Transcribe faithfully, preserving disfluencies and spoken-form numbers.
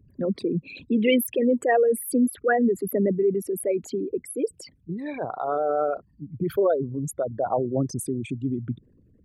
Okay. Idris, can you tell us since when the Sustainability Society exists? Yeah, uh, before I even start that, I want to say we should give a big